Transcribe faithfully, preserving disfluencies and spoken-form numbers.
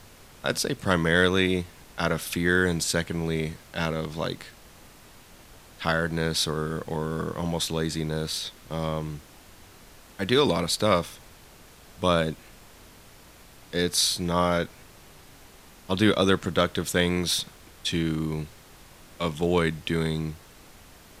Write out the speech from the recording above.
I'd say primarily out of fear, and secondly out of like tiredness or or almost laziness. Um, I do a lot of stuff, but it's not. I'll do other productive things to avoid doing